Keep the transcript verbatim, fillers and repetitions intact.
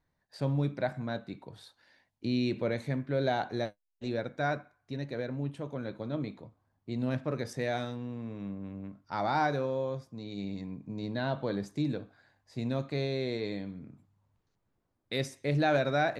son muy pragmáticos. Y, por ejemplo, la, la libertad tiene que ver mucho con lo económico. Y no es porque sean avaros ni, ni nada por el estilo, sino que es, es la verdad